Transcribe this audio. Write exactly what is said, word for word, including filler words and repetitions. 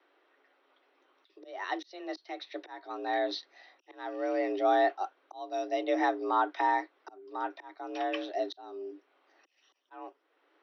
But yeah, I've seen this texture pack on theirs, and I really enjoy it. Uh, although they do have mod pack, a mod pack on theirs. It's um, I don't,